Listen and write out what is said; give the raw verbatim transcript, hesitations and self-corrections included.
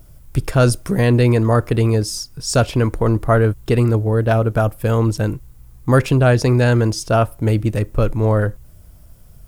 because branding and marketing is such an important part of getting the word out about films and merchandising them and stuff, maybe they put more